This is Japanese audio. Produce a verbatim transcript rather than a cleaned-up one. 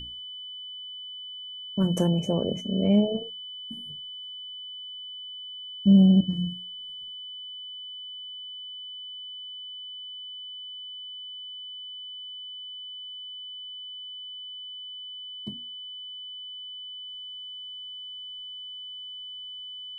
本当にそうですね。うん。